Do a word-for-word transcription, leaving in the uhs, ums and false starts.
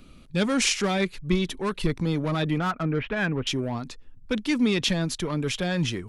Never strike, beat, or kick me when I do not understand what you want, but give me a chance to understand you.